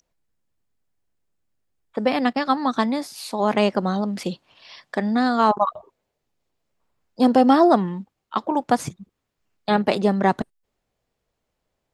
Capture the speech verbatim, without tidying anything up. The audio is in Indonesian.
Tapi enaknya kamu makannya sore ke malam sih. Karena kalau nyampe malam, aku lupa sih nyampe jam berapa.